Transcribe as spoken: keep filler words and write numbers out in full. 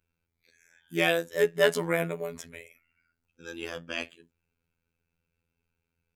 Yeah, it, that's a random one to me. And then you have back